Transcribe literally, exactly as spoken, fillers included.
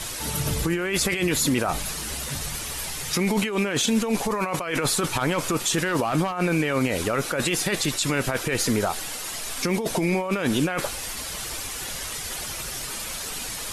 브이오에이 세계뉴스입니다. 중국이 오늘 신종 코로나 바이러스 방역 조치를 완화하는 내용의 열 가지 새 지침을 발표했습니다. 중국 국무원은 이날